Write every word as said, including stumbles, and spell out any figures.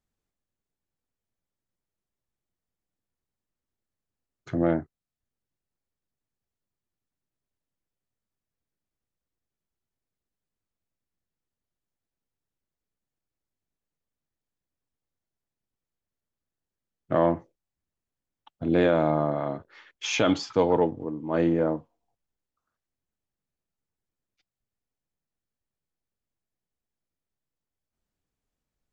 تمام. اه، اللي هي الشمس تغرب والمية.